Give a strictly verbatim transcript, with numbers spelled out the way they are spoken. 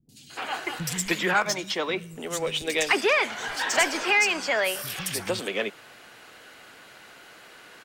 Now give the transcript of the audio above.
Did you have any chili when you were watching the game? I did. Vegetarian chili. It doesn't make any